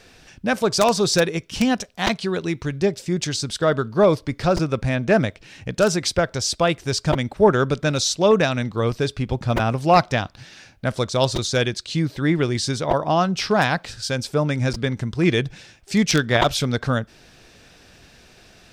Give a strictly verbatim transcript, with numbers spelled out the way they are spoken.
Netflix also said it can't accurately predict future subscriber growth because of the pandemic. It does expect a spike this coming quarter, but then a slowdown in growth as people come out of lockdown. Netflix also said its Q three releases are on track since filming has been completed. Future gaps from the current